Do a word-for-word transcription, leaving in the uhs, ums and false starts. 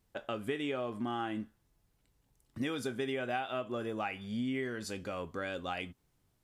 a video of mine. It was a video that I uploaded like years ago, bro. Like